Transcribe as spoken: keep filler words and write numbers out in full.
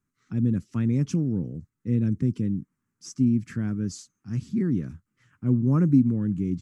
I'm in a financial role and I'm thinking, Steve, Travis, I hear you. I want to be more engaged.